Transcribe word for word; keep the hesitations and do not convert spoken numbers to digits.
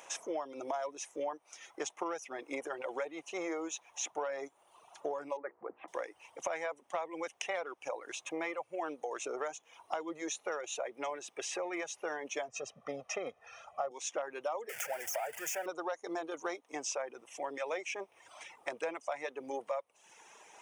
form, in the mildest form, is permethrin, either in a ready-to-use spray or in the liquid spray. If I have a problem with caterpillars, tomato hornborers, or the rest, I would use Thuricide, known as Bacillus thuringiensis B T. I will start it out at twenty-five percent of the recommended rate inside of the formulation, and then if I had to move up